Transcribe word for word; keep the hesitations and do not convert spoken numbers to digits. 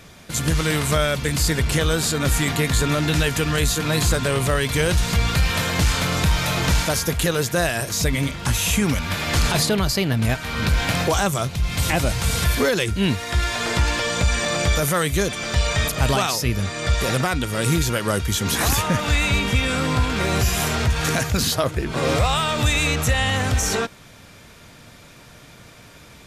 Some people who've uh, been to see The Killers and a few gigs in London they've done recently said they were very good. That's The Killers there singing A Human. I've still not seen them yet. Whatever. Ever. Really? Mm. They're very good. I'd like well, to see them. Yeah, the band are very... He's a bit ropey sometimes. Are we human? Sorry, bro. Or are we dancing?